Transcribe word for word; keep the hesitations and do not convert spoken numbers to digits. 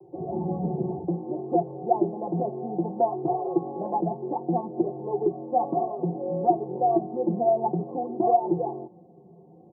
Brother, love, good man, like a cool guy, yeah.